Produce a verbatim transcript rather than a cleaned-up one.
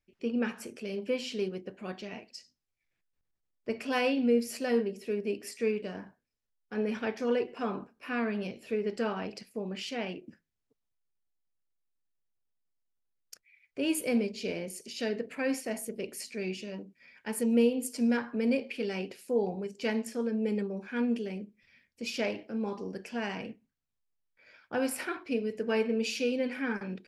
thematically and visually with the project. The clay moves slowly through the extruder and the hydraulic pump powering it through the die to form a shape. These images show the process of extrusion as a means to ma manipulate form with gentle and minimal handling to shape and model the clay. I was happy with the way the machine and hand